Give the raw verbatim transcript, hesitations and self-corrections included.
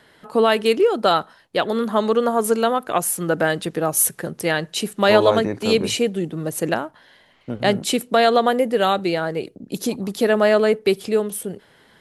kolay geliyor da ya onun hamurunu hazırlamak aslında bence biraz sıkıntı. Yani çift mayalama Kolay değil diye bir tabii. şey duydum mesela. Hı Yani hı. çift mayalama nedir abi yani? İki, bir kere mayalayıp bekliyor musun?